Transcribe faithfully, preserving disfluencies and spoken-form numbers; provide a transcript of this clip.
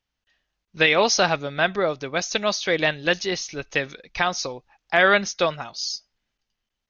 They also have a member of the Western Australian Legislative Council, Aaron Stonehouse.